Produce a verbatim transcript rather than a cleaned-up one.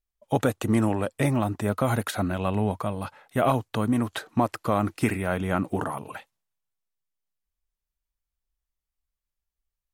opetti minulle englantia kahdeksannella luokalla ja auttoi minut matkaan kirjailijan uralle.